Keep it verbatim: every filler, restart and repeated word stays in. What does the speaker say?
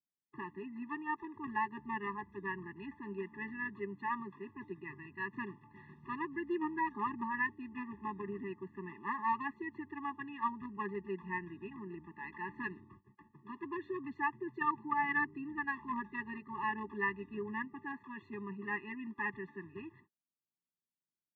साथै जीवनयापनको लागतमा राहत प्रदान गर्ने संघीय ट्रेजरर जिम चामसले प्रतिज्ञा गरेका छन्। तलब वृद्धि भन्दा घर भाडा तीव्र रूपमा बढ़िरहेको समयमा आवासीय क्षेत्रमा पनि आउँदो बजेटले ध्यान दिने उनले बताएका छन्। गत वर्ष विषाक्त च्याउ खुवाएर तीन जनाको हत्या गरेको आरोप लागेकी उनापचास वर्षीय महिला एरिन प्याटरसनले